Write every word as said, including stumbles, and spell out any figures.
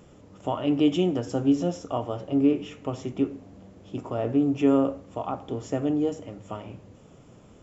for engaging the services of a underage prostitute he could have been jailed for up to seven years and fined